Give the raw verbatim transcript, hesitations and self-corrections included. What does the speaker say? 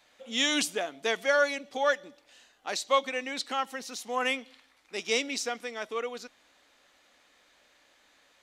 Use them. They're very important. I spoke at a news conference this morning. They gave me something. I thought it was a